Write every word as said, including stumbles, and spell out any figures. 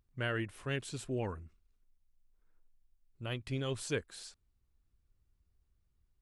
Married Frances Warren. nineteen oh six.